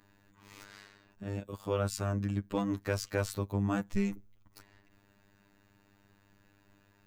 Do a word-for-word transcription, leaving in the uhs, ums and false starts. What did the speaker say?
Ε, ο Χορασάντι λοιπόν κασκά στο κομμάτι.